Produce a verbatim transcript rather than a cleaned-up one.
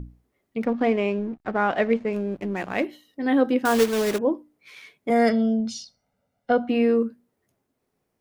and complaining about everything in my life, and I hope you found it relatable, and hope you